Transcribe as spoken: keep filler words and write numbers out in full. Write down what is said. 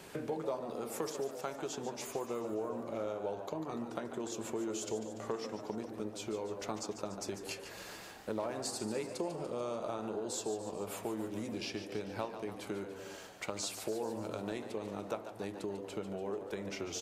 Bogdan, uh, first of all, thank you so much for the warm uh, welcome, and thank you also for your strong personal commitment to our transatlantic alliance, to NATO, uh, and also uh, for your leadership in helping to transform uh, NATO and adapt NATO to a more dangerous